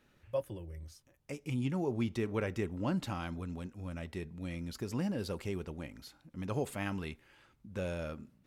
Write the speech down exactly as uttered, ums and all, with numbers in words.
buffalo wings. And you know what we did, what I did one time when when, when I did wings, because Lena is okay with the wings. I mean, the whole family, the